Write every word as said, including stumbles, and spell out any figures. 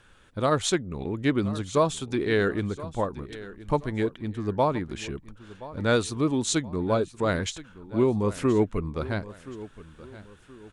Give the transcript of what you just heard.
At our signal, Gibbons exhausted the air in the compartment, pumping it into the body of the ship, and as the little signal light flashed, Wilma threw open the hatch.